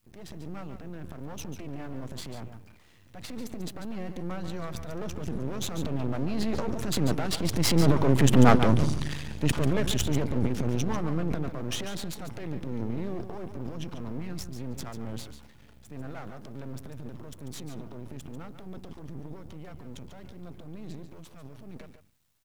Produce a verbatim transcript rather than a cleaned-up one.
οι οποίες ετοιμάζονται να εφαρμόσουν τη νέα νομοθεσία. Ταξίδι στην Ισπανία ετοιμάζει ο Αυστραλός Πρωθυπουργός Άντονι Αλμπανίζη, όπου θα συμμετάσχει στη Σύνοδο Κορυφής του ΝΑΤΟ. Τις προβλέψεις τους για τον πληθωρισμό αναμένεται να παρουσιάσει στα τέλη του Ιουλίου ο Υπουργός Οικονομίας Τζιμ Τσάλμερς. Στην Ελλάδα, το βλέμμα στρέφεται προς την Σύνοδο Κορυφής του ΝΑΤΟ, με τον Πρωθυπουργό Κυριάκο Μητσοτάκη να τονίζει πως θα δοθούν οι